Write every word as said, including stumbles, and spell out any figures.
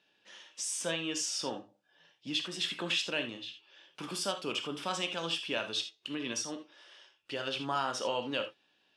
sem esse som. E as coisas ficam estranhas. Porque os atores, quando fazem aquelas piadas, que imagina, são piadas más, ou melhor,